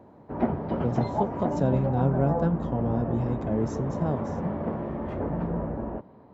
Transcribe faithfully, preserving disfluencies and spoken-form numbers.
There's a food court selling Navratan Korma behind Garrison's house